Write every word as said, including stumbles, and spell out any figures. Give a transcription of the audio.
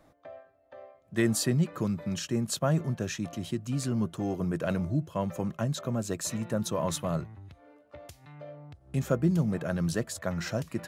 Den Scenic-Kunden stehen zwei unterschiedliche Dieselmotoren mit einem Hubraum von eins Komma sechs Litern zur Auswahl. In Verbindung mit einem Sechsgang-Schaltgetriebe